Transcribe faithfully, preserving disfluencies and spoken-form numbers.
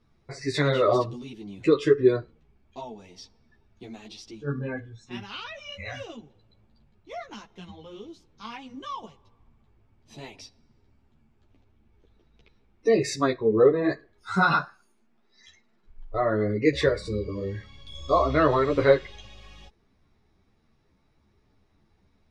He's trying to um, believe in you. Guilt trip you. Always, Your Majesty. Your Majesty. And I and yeah. you. You're not gonna lose. I know it. Thanks. Thanks, Michael Rodent. Ha. Alright, get your ass to the door. Oh, never mind. What the heck?